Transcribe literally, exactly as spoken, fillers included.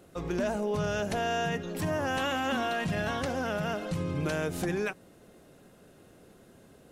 بلهوها التانا ما في